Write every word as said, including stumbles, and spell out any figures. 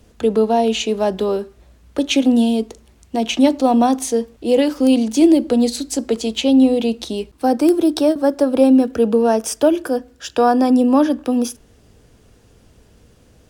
прибывающей водой, почернеет, начнет ломаться, и рыхлые льдины понесутся по течению реки. Воды в реке в это время прибывает столько, что она не может поместиться.